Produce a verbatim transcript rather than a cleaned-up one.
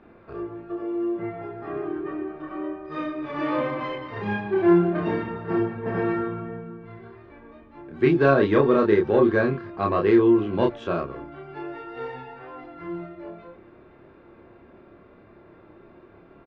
Vida y obra de Wolfgang Amadeus Mozart.